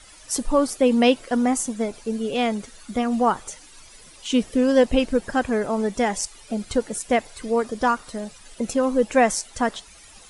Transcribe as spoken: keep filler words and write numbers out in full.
Suppose they make a mess of it in the end, then what? She threw the paper cutter on the desk and took a step toward the doctor until her dress touched